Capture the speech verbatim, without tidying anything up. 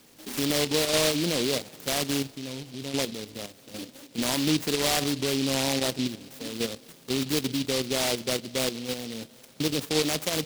You know, but, uh, you know, yeah, Dodgers, you know, we don't like those guys. So, you know, I'm new to the rivalry, but, you know, I don't watch them either. So, yeah, it was good to beat those guys back to back, man, and looking forward, not trying to